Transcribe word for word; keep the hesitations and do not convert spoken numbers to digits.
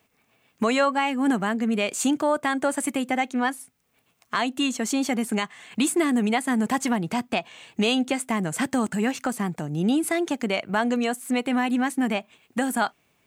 模様替え後の番組で進行を担当させていただきます。アイティー 初心者ですが、リスナーの皆さんの立場に立ってメインキャスターの佐藤豊彦さんと二人三脚で番組を進めてまいりますので、どうぞ